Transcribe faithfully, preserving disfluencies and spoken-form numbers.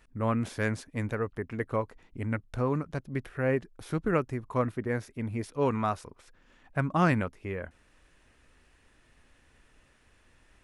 "Nonsense," interrupted Lecoq, in a tone that betrayed superlative confidence in his own muscles. "Am I not here?"